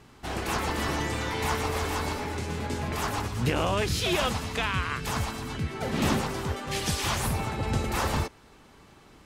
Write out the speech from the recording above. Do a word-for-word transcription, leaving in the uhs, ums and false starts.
どうしよっか。